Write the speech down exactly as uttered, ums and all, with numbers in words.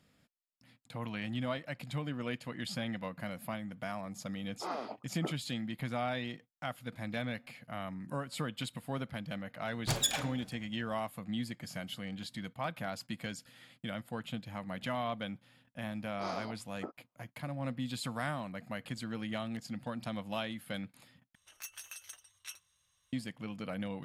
Totally. And, you know, I, I can totally relate to what you're saying about kind of finding the balance. I mean, it's it's interesting because I, after the pandemic, um, or sorry, just before the pandemic, I was going to take a year off of music essentially and just do the podcast because, you know, I'm fortunate to have my job. And, and uh, I was like, I kind of want to be just around. Like, my kids are really young. It's an important time of life. And music, little did I know it